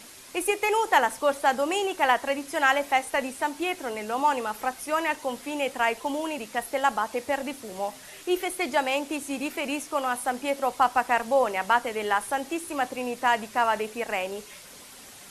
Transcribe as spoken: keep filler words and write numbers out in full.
E si è tenuta la scorsa domenica la tradizionale festa di San Pietro nell'omonima frazione al confine tra i comuni di Castellabate e Perdifumo. I festeggiamenti si riferiscono a San Pietro Papa Carbone, abate della Santissima Trinità di Cava dei Tirreni,